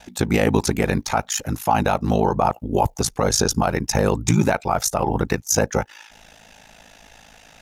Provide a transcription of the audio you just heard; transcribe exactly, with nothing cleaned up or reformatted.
to be able to get in touch and find out more about what this process might entail, do that lifestyle audit, et cetera.